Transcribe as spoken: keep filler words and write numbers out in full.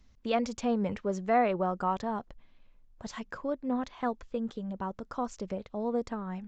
The entertainment was very well got up, but I could not help thinking about the cost of it all the time.